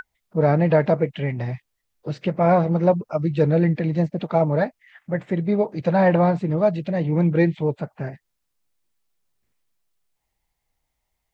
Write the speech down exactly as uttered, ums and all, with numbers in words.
पुराने डाटा पे ट्रेंड है. उसके पास मतलब अभी जनरल इंटेलिजेंस पे तो काम हो रहा है, बट फिर भी वो इतना एडवांस नहीं होगा जितना ह्यूमन ब्रेन सोच सकता है.